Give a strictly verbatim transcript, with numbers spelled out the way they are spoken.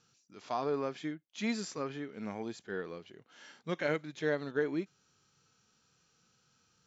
The Father loves you, Jesus loves you, and the Holy Spirit loves you. Look, I hope that you're having a great week.